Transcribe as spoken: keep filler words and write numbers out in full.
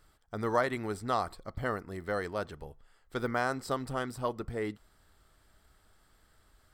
and the writing was not, apparently, very legible, for the man sometimes held the page